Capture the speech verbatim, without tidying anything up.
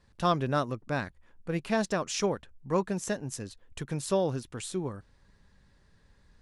Tom did not look back, but he cast out short, broken sentences to console his pursuer.